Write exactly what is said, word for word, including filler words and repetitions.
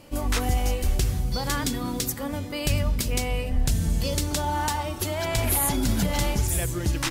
away, but I know it's gonna be okay. Getting by day after day.